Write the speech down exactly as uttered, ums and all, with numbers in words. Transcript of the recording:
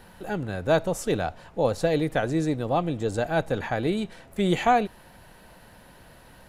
الأمن ذات الصلة ووسائل تعزيز نظام الجزاءات الحالي في حال